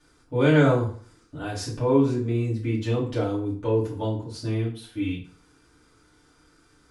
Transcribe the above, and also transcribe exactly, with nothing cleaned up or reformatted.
Well, I suppose it means be jumped on with both of Uncle Sam's feet.